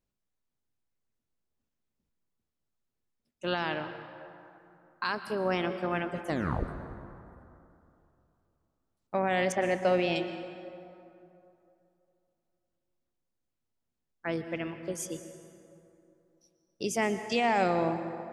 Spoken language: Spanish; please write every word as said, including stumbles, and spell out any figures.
Claro. Ah, qué bueno, qué bueno que estén. Ojalá les salga todo bien. Ay, esperemos que sí. Y Santiago.